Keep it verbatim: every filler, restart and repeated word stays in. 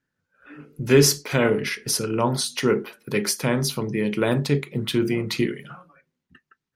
This parish is a long strip that extends from the Atlantic into the interior.